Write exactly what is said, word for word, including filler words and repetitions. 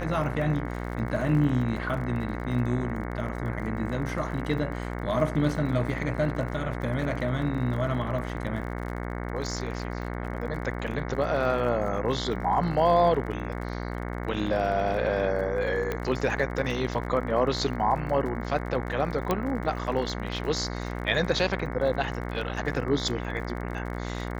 عايز اعرف يعني انت انهي حد من الاثنين دول وبتعرف تعمل الحاجات دي ازاي، واشرح لي كده وعرفني مثلا لو في حاجه ثالثه بتعرف تعملها كمان وانا ما اعرفش كمان. بص يا سيدي، ما دام انت اتكلمت بقى رز المعمر وال وال آه، انت قلت الحاجات التانية ايه؟ فكرني. اه رز المعمر والفتة والكلام ده كله. لا خلاص ماشي. بص يعني انت شايفك انت رايح ناحية الحاجات الرز والحاجات دي كلها.